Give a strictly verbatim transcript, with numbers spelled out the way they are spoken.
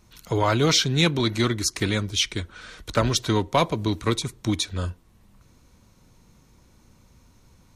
У Алеши не было георгиевской ленточки, потому что его папа был против Путина.